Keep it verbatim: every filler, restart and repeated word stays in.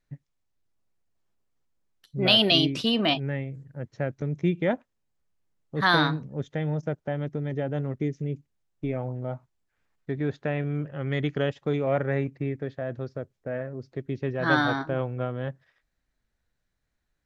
नहीं बाकी नहीं, थी मैं। नहीं, अच्छा तुम थी क्या उस टाइम? हाँ। उस टाइम हो सकता है मैं तुम्हें ज़्यादा नोटिस नहीं किया होऊंगा, क्योंकि उस टाइम मेरी क्रश कोई और रही थी, तो शायद हो सकता है उसके पीछे ज़्यादा भागता हाँ। होऊंगा मैं।